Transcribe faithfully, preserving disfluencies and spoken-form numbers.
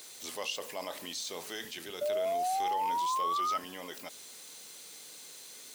zwłaszcza w planach miejscowych, gdzie wiele terenów rolnych zostało zamienionych na